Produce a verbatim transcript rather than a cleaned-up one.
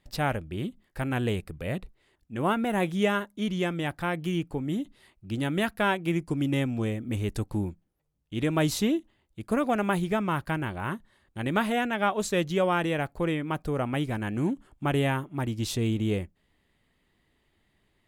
Charby kana Lakebed nĩ wameragia iria mĩaka ngiri ikũmi nginya mĩaka ngiri ikũmi na ĩmwe mĩhĩtũku. Irĩma ici ikoragwo na mahiga makanaga na nĩ maheanaga ũcenjia wa rĩera kũrĩ matũũra maigananu marĩa marigicĩirie.